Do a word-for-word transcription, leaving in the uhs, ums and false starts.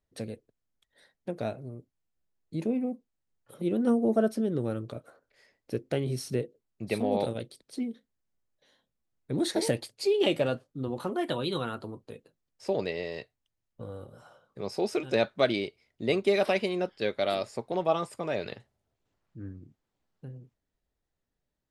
ちゃけ。なんか、うん、いろいろ、いろんな方向から詰めるのがなんか、絶対に必須で。でも、そうだからキッチン。もしかしたらキッチン以外からのも考えた方がいいのかなと思って。そうね。うん。でもそうするとやっぱり、連携が大変になっちゃうから、そこのバランスかないよね。うん。うん